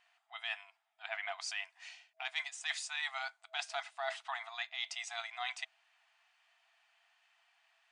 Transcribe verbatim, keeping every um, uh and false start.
within the heavy metal scene. And I think it's safe to say that the best time for thrash was probably in the late eighties, early nineties.